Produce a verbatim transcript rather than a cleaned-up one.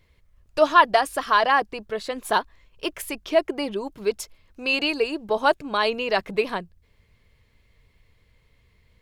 ਤੁਹਾਡਾ ਸਹਾਰਾ ਅਤੇ ਪ੍ਰਸ਼ੰਸਾ ਇੱਕ ਸਿੱਖਿਅਕ ਦੇ ਰੂਪ ਵਿੱਚ ਮੇਰੇ ਲਈ ਬਹੁਤ ਮਾਅਨੇ ਰੱਖਦੇ ਹਨ।